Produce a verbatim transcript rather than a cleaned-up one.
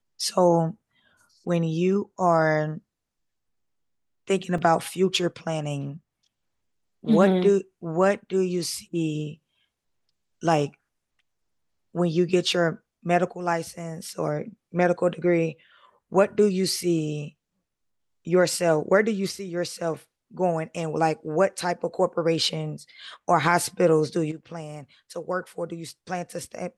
So when you are thinking about future planning, what mm-hmm. do what do you see, like when you get your medical license or medical degree, what do you see yourself, where do you see yourself going, and like what type of corporations or hospitals do you plan to work for? Do you plan to stay,